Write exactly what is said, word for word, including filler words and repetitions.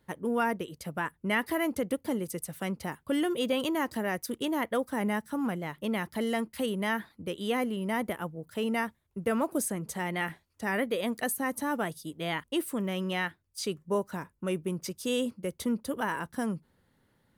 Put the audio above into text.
haɗuwa da ita ba. Na karanta dukkan littattafanta. Kullum idan ina karatu ina ɗauka na kammala, ina kallon kaina da iyalina da abokaina da makusantana tare da 'yan ƙasata baki ɗaya. Ifunanya Chikboka, mai bincike da tuntuɓa akan